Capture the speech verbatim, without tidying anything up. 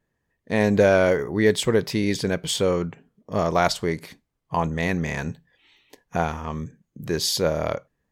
And uh, we had sort of teased an episode uh, last week on Man Man, um, this uh,